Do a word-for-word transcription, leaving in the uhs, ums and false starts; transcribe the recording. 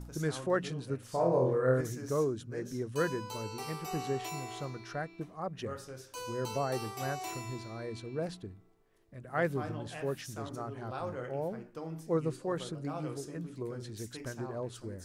The misfortunes that follow wherever he goes may be averted by the interposition of some attractive object whereby the glance from his eye is arrested, and either the misfortune does not happen at all, or the force of the evil influence is expended elsewhere.